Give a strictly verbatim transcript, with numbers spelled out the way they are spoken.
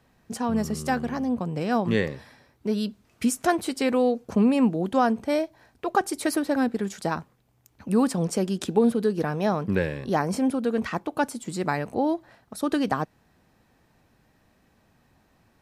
차원에서 음. 시작을 하는 건데요. 예. 근데 이 비슷한 취지로 국민 모두한테 똑같이 최소 생활비를 주자. 요 정책이 기본소득이라면 네. 이 안심소득은 다 똑같이 주지 말고 소득이 낮